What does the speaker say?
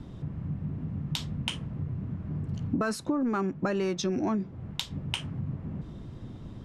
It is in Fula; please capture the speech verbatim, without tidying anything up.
Baskur mam ɓalejum on.